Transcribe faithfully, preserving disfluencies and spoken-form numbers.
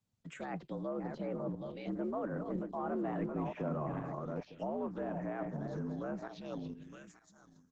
track below the table and the motor will automatically shut off. All of that happens in less than